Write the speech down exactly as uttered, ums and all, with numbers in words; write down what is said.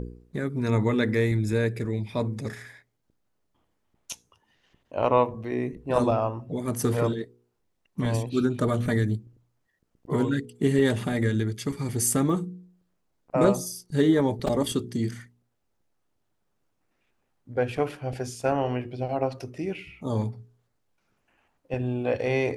يا ابني انا بقول لك جاي مذاكر ومحضر. يا ربي، يلا يا يلا، عم. واحد صفر يلا. ليه؟ ماشي، خد ماشي. انت بقى الحاجة دي. بيقول قول. لك ايه هي الحاجة اللي بتشوفها في السماء اه. بس هي ما بتعرفش تطير؟ بشوفها في السماء ومش بتعرف تطير. اه. ال ايه